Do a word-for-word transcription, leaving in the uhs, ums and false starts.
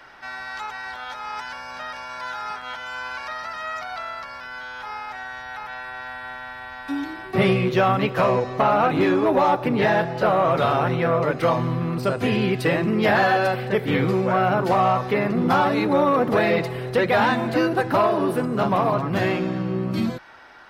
Hey Johnny Cope, are you a walking yet, or are your drums a beating yet? If you were walking, I would wait to gang to the coals in the morning.